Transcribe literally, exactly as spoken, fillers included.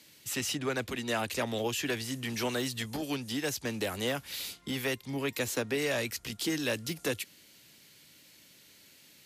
C'est Sidoine Apollinaire à Clermont reçu la visite d'une journaliste du Burundi la semaine dernière. Yvette Mouré-Kassabé a expliqué la dictature.